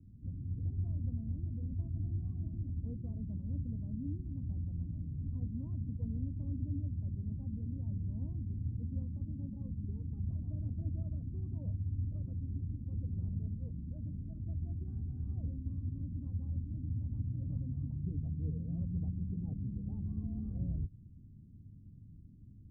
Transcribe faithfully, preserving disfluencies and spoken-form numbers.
Três horas da manhã, meu bem, eu tava fazendo minha unha. Oito horas da manhã, eu fui levar os meninos na casa da mamãe. Às nove, fui correndo no salão de beleza, fazer meu cabelo. E às onze, eu fui ao shopping comprar o seu sapato. Sai da frente, obra tudo! Ah, vai ter gente que não pode ter carro mesmo, viu? Eu sei que você não tá bloqueando, não! Demar, mais devagar, assim a gente vai bater, Demar. Bater, bater. É hora que eu bater, você me avisa, tá? Ah, é? É.